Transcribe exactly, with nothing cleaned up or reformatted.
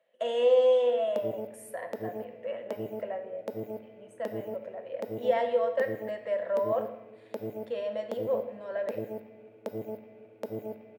Exactamente, él me dijo que la viera. Lisa me dijo que la viera. Y hay otra de terror que me dijo, no la veo.